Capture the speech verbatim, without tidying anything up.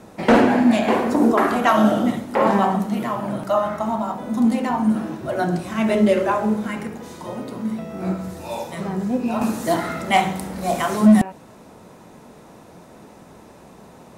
Nhẹ, không còn thấy đau nữa nè, co vào không thấy đau nữa, co co vào cũng không thấy đau nữa. Mỗi lần thì hai bên đều đau hai cái cục cổ chỗ này. Ừ. Làm hết đó. Dạ, nè, nhẹ luôn nè.